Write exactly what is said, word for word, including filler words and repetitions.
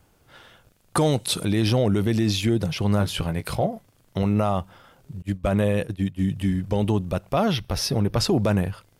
Quand les gens ont levé les yeux d'un journal sur un écran, on a du, banner, du, du, du bandeau de bas de page, passé, on est passé au banner.